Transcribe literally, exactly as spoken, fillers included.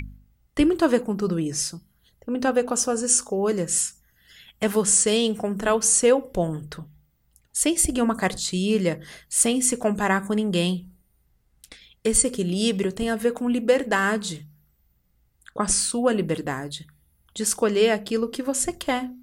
Tem muito a ver com tudo isso. Tem muito a ver com as suas escolhas. É você encontrar o seu ponto, sem seguir uma cartilha, sem se comparar com ninguém. Esse equilíbrio tem a ver com liberdade, com a sua liberdade, de escolher aquilo que você quer.